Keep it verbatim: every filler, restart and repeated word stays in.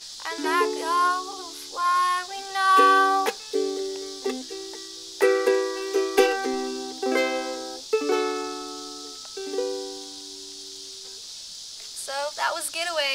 and let go of what we know. So that was Getaway.